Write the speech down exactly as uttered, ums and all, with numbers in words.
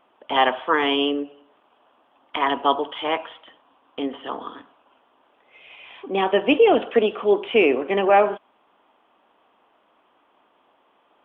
add a frame, add a bubble text, and so on. Now the video is pretty cool too. We're going to go over